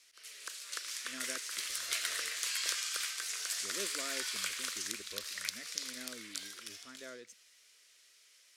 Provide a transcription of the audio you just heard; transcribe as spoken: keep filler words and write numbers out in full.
You know, that's the thing about life. You live life and you think you read a book, and the next thing you know, you, you find out it's